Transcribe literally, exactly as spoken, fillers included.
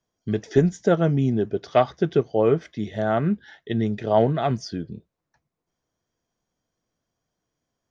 Mit finsterer Miene betrachtete Rolf die Herren in den grauen Anzügen.